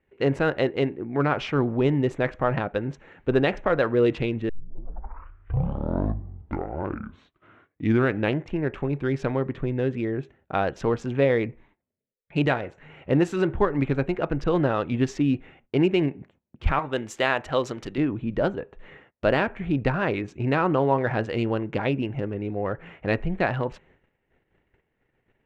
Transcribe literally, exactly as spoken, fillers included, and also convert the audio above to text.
And, so, and and we're not sure when this next part happens, but the next part that really changes dies either at nineteen or twenty-three, somewhere between those years. Uh, sources varied. He dies. And this is important because I think up until now, you just see anything Calvin's dad tells him to do, he does it. But after he dies, he now no longer has anyone guiding him anymore. And I think that helps